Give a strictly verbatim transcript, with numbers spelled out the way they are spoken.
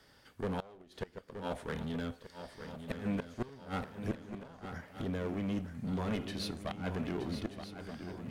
we're going to always take up an offering, you know. And that's really not who we are. You know, we need money to survive and do what we do.